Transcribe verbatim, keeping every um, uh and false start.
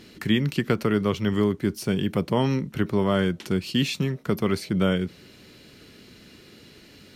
икринки, которые должны вылупиться, и потом приплывает хищник, который съедает